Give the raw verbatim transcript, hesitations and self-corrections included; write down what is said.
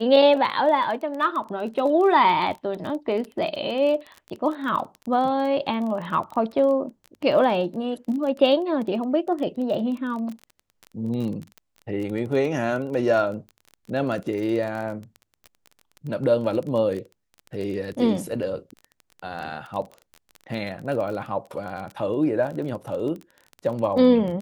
nghe bảo là ở trong đó học nội trú là tụi nó kiểu sẽ chỉ có học với ăn rồi học thôi, chứ kiểu là nghe cũng hơi chán thôi. Chị không biết có thiệt như vậy hay không. Ừ. Thì Nguyễn Khuyến hả, bây giờ nếu mà chị à, nộp đơn vào lớp mười thì chị ừ. sẽ được à, học hè, nó gọi là học à, thử vậy đó, giống như học thử trong vòng ừ.